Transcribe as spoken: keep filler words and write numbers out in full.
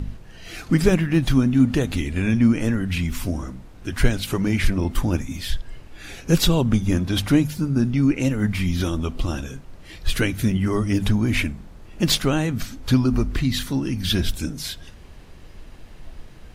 We've entered into a new decade and a new energy form, the transformational twenties. Let's all begin to strengthen the new energies on the planet, strengthen your intuition, and strive to live a peaceful existence.